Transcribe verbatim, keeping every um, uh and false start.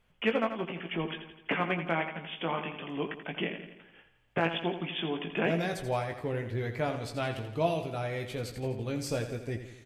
given up looking for jobs, coming back and starting to look again. That's what we saw today. And that's why, according to economist Nigel Galt at I H S Global Insight, that the